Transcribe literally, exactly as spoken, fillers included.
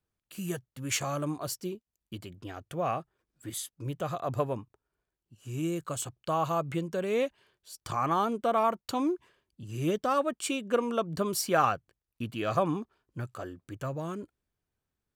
कियत् विशालम् अस्ति इति ज्ञात्वा विस्मितः अभवम्। एकसप्ताहाभ्यन्तरे स्थानान्तरार्थं एतावत् शीघ्रं लब्धं स्यात् इति अहं न कल्पितवान्!